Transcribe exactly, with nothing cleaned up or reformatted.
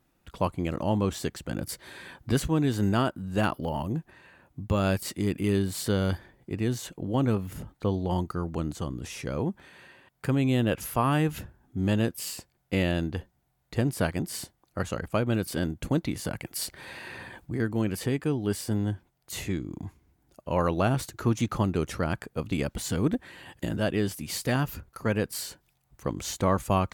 clocking in at almost six minutes. This one is not that long, but it is uh, it is one of the longer ones on the show, coming in at five minutes and ten seconds, or sorry, five minutes and twenty seconds. We are going to take a listen to our last Koji Kondo track of the episode, and that is the staff credits from Star Fox